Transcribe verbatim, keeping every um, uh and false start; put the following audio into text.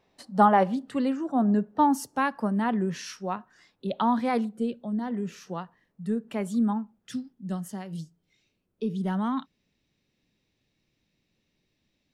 Dans la vie de tous les jours, on ne pense pas qu'on a le choix. Et en réalité, on a le choix de quasiment tout dans sa vie. Évidemment,